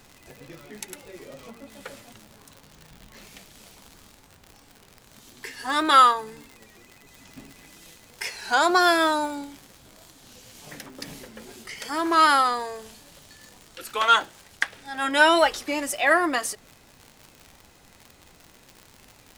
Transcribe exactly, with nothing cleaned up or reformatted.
Come on. Come on. Come on. What's going on? I don't know. I keep getting this error message.